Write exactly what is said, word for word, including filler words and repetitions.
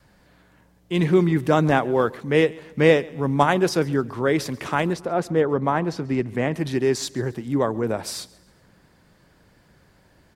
in whom you've done that work. May it, may it remind us of your grace and kindness to us. May it remind us of the advantage it is, Spirit, that you are with us.